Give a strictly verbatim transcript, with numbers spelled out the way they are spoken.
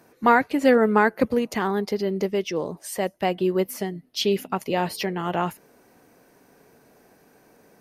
"Mark is a remarkably talented individual," said Peggy Whitson, chief of the astronaut office.